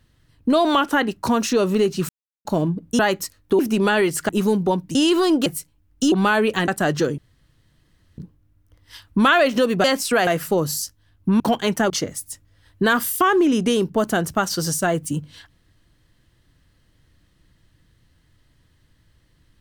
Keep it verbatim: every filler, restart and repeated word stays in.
No matter the country or village you come, it's right to if the marriage can even bump, even get if marry and that joy. Marriage no be by that's right by force. Can't enter chest. Now family they important part for society.